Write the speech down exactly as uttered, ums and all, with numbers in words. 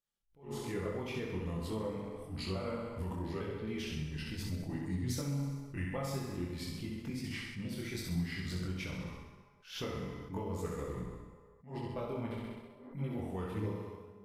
Польские рабочие под надзором Худжара выгружают лишние мешки с мукой и рисом, припасы для десяти тысяч несуществующих заключенных. Шерн, голос за кадром. Можно подумать, у него хватило